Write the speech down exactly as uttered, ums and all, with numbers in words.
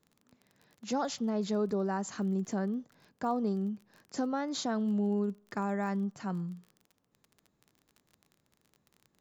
George Nigel Douglas Hamilton Gao Ning Tharman Shanmugaratnam